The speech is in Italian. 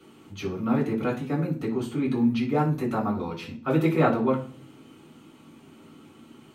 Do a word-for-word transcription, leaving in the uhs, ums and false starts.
giorno avete praticamente costruito un gigante Tamagotchi. Avete creato qualcosa